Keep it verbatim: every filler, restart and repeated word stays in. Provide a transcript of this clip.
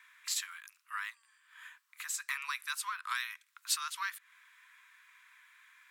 to it, right? Because, and, like, that's what I, so that's why I